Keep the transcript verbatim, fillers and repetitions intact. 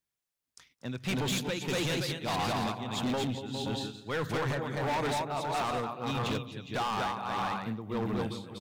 And the people spake against God and against Moses, wherefore have you brought us up out of Egypt to die in the wilderness?